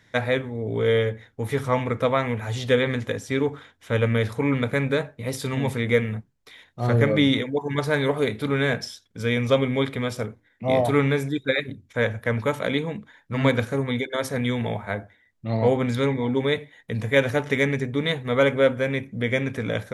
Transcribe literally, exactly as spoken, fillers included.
ده حلو و- وفي خمر طبعا، والحشيش ده بيعمل تأثيره، فلما يدخلوا المكان ده يحسوا ان هم في مم. الجنة. فكان ايوه. بيأمرهم مثلا يروحوا يقتلوا ناس زي نظام الملك مثلا، يقتلوا اه. الناس دي فاهم، فكمكافأة ليهم ان هم مم. يدخلهم الجنة مثلا يوم او حاجة. هو اه. بالنسبة لهم يقول لهم ايه، انت كده دخلت جنة الدنيا، ما بالك بقى بجنة بجنة الآخرة.